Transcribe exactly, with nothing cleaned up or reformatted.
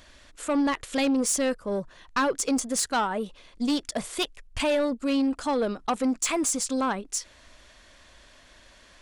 From that flaming circle, out into the sky, leaped a thick, pale green column of intensest light.